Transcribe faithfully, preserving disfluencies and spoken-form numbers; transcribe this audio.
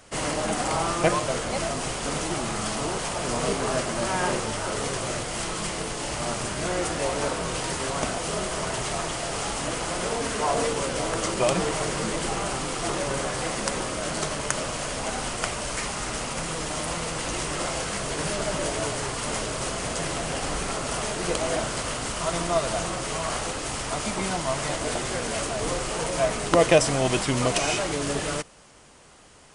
Broadcasting a little bit too much.